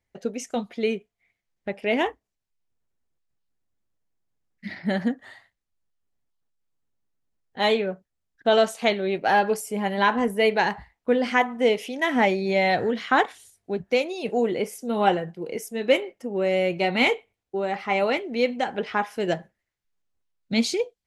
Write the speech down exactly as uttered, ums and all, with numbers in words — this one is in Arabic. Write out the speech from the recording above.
اتوبيس كومبلي، فاكراها؟ ايوه. خلاص حلو، يبقى بصي هنلعبها ازاي بقى. كل حد فينا هيقول حرف، والتاني يقول اسم ولد واسم بنت وجماد وحيوان بيبدأ بالحرف ده. ماشي.